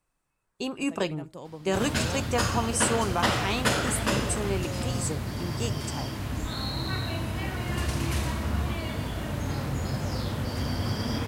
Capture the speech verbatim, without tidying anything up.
Im Übrigen, der Rücktritt der Kommission war keine institutionelle Krise, im Gegenteil.